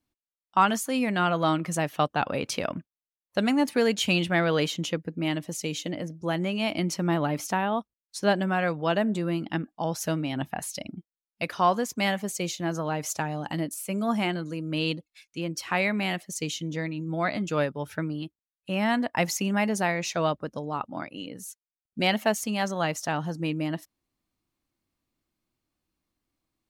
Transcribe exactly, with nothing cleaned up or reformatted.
Honestly, you're not alone because I felt that way too. Something that's really changed my relationship with manifestation is blending it into my lifestyle so that no matter what I'm doing, I'm also manifesting. I call this manifestation as a lifestyle, and it's single-handedly made the entire manifestation journey more enjoyable for me, and I've seen my desires show up with a lot more ease. Manifesting as a lifestyle has made manifestation